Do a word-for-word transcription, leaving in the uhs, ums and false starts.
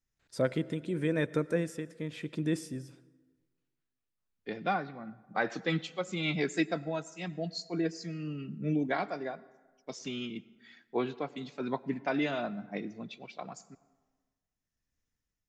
Só que tem que ver, né? Tanta receita que a gente fica indeciso. Verdade, mano. Aí tu tem, tipo assim, receita boa assim, é bom tu escolher assim um, um lugar, tá ligado? Tipo assim, hoje eu tô a fim de fazer uma comida italiana. Aí eles vão te mostrar umas